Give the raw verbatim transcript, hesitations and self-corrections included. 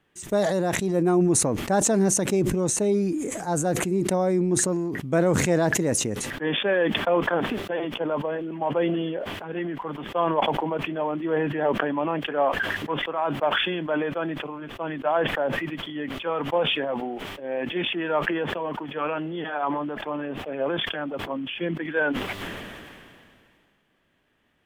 سوپای عێراقی لە ناو مووسڵ تا چەند هەستەکەی پرۆسەی ئازادکردنی تەواوی مووسڵ بەرەو خێراتر ئەچێت؟ پێشەیەک ئەو تەنسیقەیە کە لە مابەینی هەرێمی کوردستان و حکوومەتی نەوەندی و هێزی هاوپەیمانان کرا بۆ سورعەت بەخشین بە لێدانی تەرۆریستانی داعش تەسیرێکی یەکجار باشی هەبوو. جێشی عێراقی ئێستا وەکو جاران نییە، ئەمان دەتوانێت ئێستا هێرش بکەن، دەتوانن شوێن بگرن.